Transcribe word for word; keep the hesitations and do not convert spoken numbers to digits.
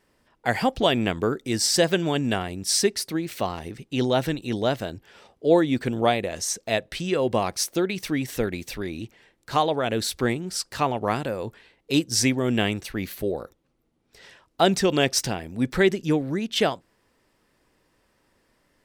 Our helpline number is seven one nine, six three five, one one one one, or you can write us at P O. Box thirty-three thirty-three, Colorado Springs, Colorado, eight zero nine three four. Until next time, we pray that you'll reach out